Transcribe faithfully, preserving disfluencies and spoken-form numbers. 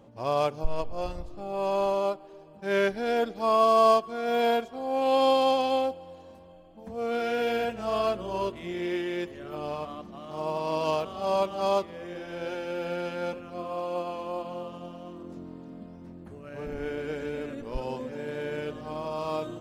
para avanzar en la verdad. Buena noticia para la tierra. Pueblo del alma.